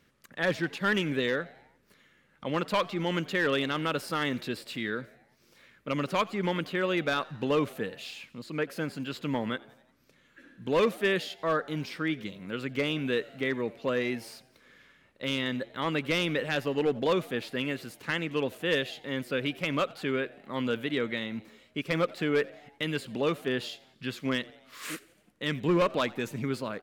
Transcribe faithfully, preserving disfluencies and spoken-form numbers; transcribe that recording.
As you're turning there, I want to talk to you momentarily, and I'm not a scientist here, but I'm going to talk to you momentarily about blowfish. This will make sense in just a moment. Blowfish are intriguing. There's a game that Gabriel plays, and on the game it has a little blowfish thing. It's this tiny little fish, and so he came up to it on the video game. He came up to it, and this blowfish just went and blew up like this, and he was like,